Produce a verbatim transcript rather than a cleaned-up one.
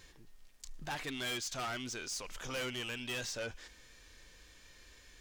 back in those times it was sort of colonial India, so